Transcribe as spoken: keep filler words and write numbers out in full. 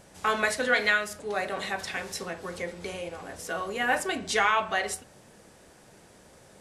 Um, my schedule right now in school, I don't have time to like work every day and all that. So yeah, that's my job, but it's